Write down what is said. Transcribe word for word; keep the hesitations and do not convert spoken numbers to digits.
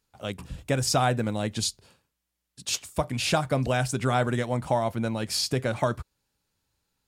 like get aside them and like just, just fucking shotgun blast the driver to get one car off and then like stick a harpoon